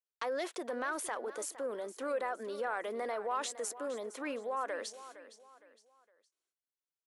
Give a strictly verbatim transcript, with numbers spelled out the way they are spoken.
I lifted the mouse out with a spoon and threw it out in the yard, and then I washed the spoon in three waters.